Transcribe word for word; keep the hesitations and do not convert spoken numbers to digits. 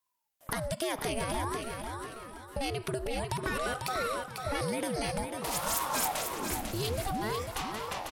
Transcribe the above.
అందుకే అత్తయ్య గారు నేను ఇప్పుడు వెళ్ళడం లేదు. ఎందుకమ్మా?